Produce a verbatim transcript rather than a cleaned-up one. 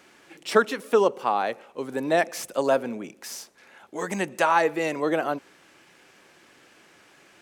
Church at Philippi, over the next eleven weeks, we're going to dive in. We're going to un-